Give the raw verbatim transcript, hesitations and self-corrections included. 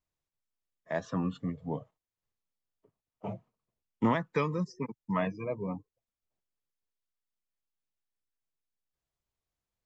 Essa música é muito boa. Não é tão dançante, mas ela é boa.